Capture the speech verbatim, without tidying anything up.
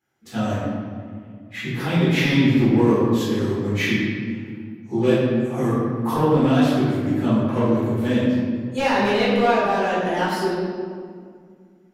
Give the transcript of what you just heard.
time. She kind of changed the world, Sarah, when she let our colonoscopy become a public event. Yeah, I mean, it brought about an absolute